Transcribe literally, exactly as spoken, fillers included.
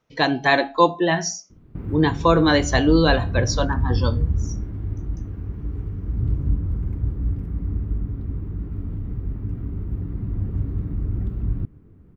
cantar coplas, una forma de saludo a las personas mayores.